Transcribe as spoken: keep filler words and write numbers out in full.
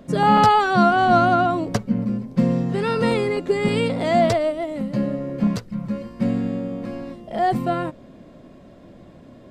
So, been a minute clear if I